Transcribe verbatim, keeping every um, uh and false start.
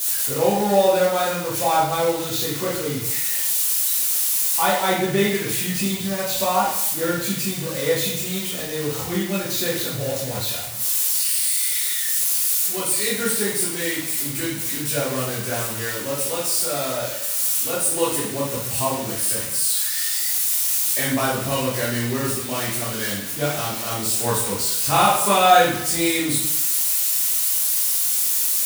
But overall, they're my number five, and I will just say quickly, I, I debated a few teams in that spot. The other two teams were A F C teams, and they were Cleveland at six and Baltimore at seven. What's interesting to me, good good job running it down here. Let's let's uh, let's look at what the public thinks. And by the public, I mean, where's the money coming in yep. on, on the sports books? Top five teams